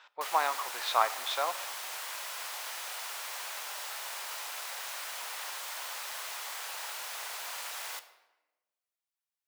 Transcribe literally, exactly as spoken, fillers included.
Was my uncle beside himself?